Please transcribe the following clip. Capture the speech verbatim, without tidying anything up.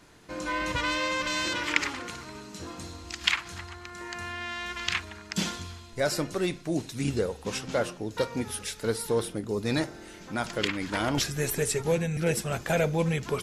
Ja sam prvi put video košarkašku utakmicu četrdeset osme godine na Kalemegdanu. šezdeset treće godine igrali smo na Karaburnu i pošto